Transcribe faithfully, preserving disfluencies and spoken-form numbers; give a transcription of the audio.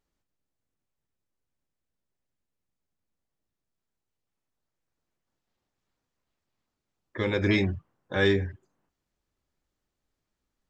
كنا نادرين. ايوه.